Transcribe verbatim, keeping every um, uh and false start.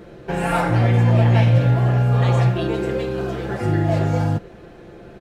Nice to meet you.